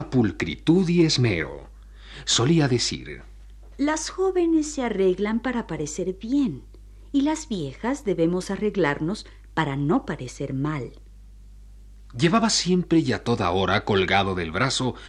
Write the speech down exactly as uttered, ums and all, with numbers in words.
pulcritud y esmero. Solía decir: las jóvenes se arreglan para parecer bien, y las viejas debemos arreglarnos para no parecer mal. Llevaba siempre y a toda hora colgado del brazo